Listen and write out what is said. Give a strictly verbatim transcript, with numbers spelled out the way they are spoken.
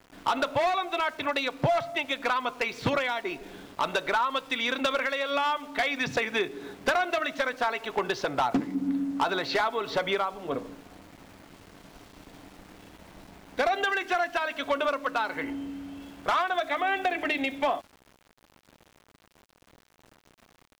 அந்த போலந்து நாட்டினுடைய போஸ்டிங் கிராமத்தை சூறையாடி அந்த கிராமத்தில் இருந்தவர்களை எல்லாம் கைது செய்து திறந்தவெளி சிறைச்சாலைக்கு கொண்டு சென்றார்கள். அதுல ஷியாமுல் ஷபீராவும் வரும். திறந்தவெளி சிறைச்சாலைக்கு கொண்டு வரப்பட்டார்கள். ராணுவ கமாண்டர் இப்படி நிற்போம்.